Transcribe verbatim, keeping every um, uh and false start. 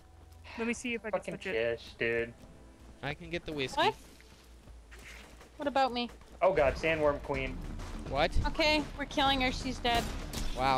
Let me see if I can Fucking switch it. Fish, dude. I can get the whiskey. What? What about me? Oh god, Sandworm Queen. What? Okay, we're killing her. She's dead. Wow.